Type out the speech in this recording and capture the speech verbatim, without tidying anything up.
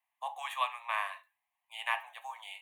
เพราะกูชวนมึงมางี้นัดมึงจะพูดงี้